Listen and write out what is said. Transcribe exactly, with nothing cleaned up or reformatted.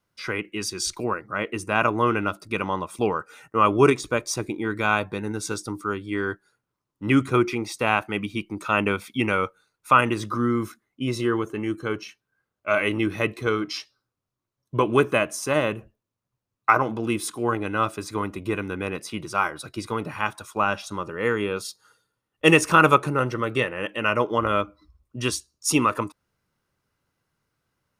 trait is his scoring, right? Is that alone enough to get him on the floor? Now, I would expect second-year guy, been in the system for a year, new coaching staff. Maybe he can kind of, you know, find his groove easier with a new coach, uh, a new head coach. But with that said, I don't believe scoring enough is going to get him the minutes he desires. Like, he's going to have to flash some other areas. And it's kind of a conundrum again. And, and I don't want to just seem like I'm